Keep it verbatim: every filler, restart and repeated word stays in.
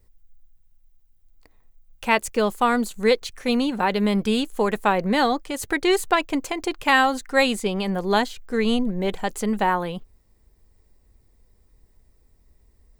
Catskill Farms' rich, creamy vitamin D fortified milk is produced by contented cows grazing in the lush green Mid-Hudson Valley.